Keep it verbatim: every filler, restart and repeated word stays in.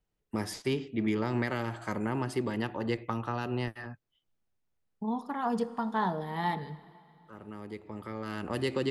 masih dibilang merah karena masih banyak ojek pangkalannya. Oh, karena ojek pangkalan. Karena ojek pangkalan, ojek-ojek